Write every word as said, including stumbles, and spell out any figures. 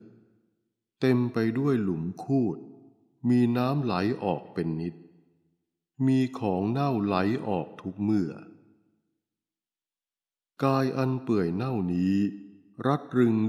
เต็มไปด้วยหลุมคูดมีน้ำไหลออกเป็นนิดมีของเน่าไหลออกทุกเมื่อกายอันเปื่อยเน่านี้รัดรึง